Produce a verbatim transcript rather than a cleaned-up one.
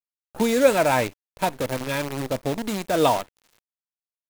คุยเรื่องอะไรท่านก็ทำงานอยู่กับผมดีตลอด